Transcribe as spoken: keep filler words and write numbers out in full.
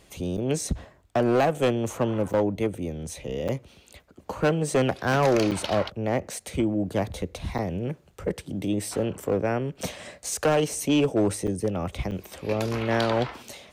teams. eleven from the Valdivians here. Crimson Owls up next, who will get a ten. Pretty decent for them. Sky Seahorses in our tenth run now.